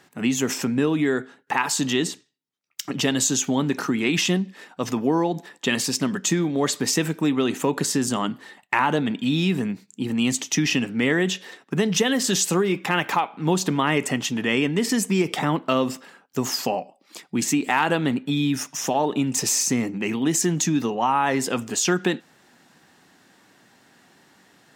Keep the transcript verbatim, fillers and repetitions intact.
Now, these are familiar passages. Genesis one, the creation of the world. Genesis number two, more specifically, really focuses on Adam and Eve and even the institution of marriage. But then Genesis three kind of caught most of my attention today, and this is the account of the fall. We see Adam and Eve fall into sin. They listen to the lies of the serpent.